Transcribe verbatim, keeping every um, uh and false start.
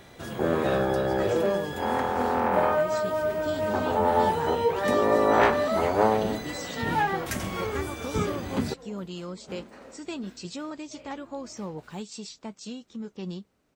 を利用して、すでに地上デジタル放送を開始した地域向けに、